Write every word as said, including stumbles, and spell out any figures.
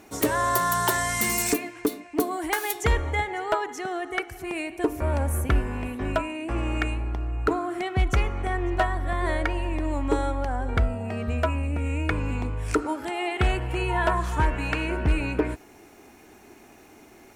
مهم جدا وجودك في تفاصيلي، مهم جدا بغاني ومواويلي، وغيرك يا حبيبي